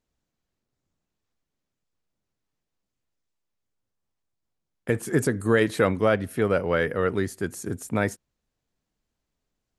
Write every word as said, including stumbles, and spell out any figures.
It's it's a great show. I'm glad you feel that way, or at least it's it's nice.